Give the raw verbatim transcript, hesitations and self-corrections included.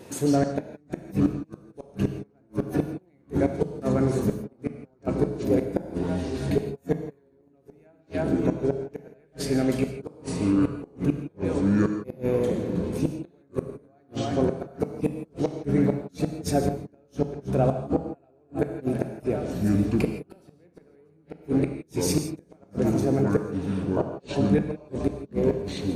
fundamentalmente si no me equivoco, por lo tanto, se ha sobre el trabajo de rehabilitación, que se siente para precisamente cumplir el objetivo que